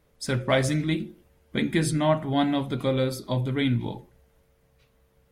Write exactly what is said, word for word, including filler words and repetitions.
Surprisingly, pink is not one of the colors of the rainbow.